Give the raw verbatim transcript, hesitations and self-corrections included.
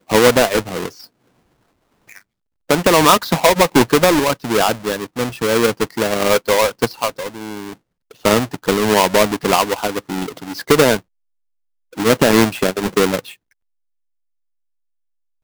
هو ده عيبها بس. فانت لو معاك صحابك وكده الوقت بيعدي، يعني تنام شويه تطلع تقعد تصحى تقعدوا فاهم تتكلموا مع بعض تلعبوا حاجه في الاتوبيس كده، يعني الوقت هيمشي يعني ما تقلقش.